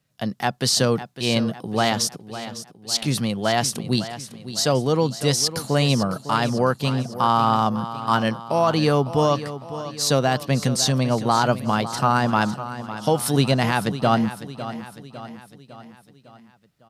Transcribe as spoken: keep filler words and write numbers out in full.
an episode, an episode in episode, last, last, excuse me, last excuse me, week. Last week. So little so disclaimer, disclaimer, I'm working um, on an audio book, so that's been consuming a lot of my time. I'm hopefully going to have it done